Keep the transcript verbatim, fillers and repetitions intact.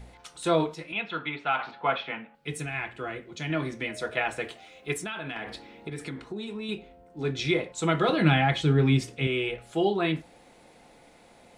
So to answer B-Sox's question, it's an act, right? Which I know he's being sarcastic. It's not an act. It is completely legit. So my brother and I actually released a full-length